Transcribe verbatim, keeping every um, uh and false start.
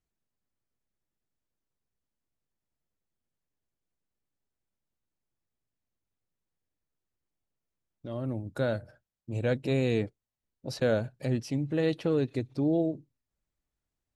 No, nunca. Mira que, o sea, el simple hecho de que tú